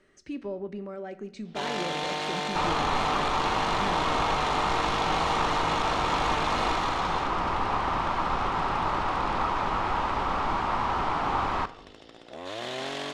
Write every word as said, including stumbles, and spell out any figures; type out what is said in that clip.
people will be more likely to buy your book than people.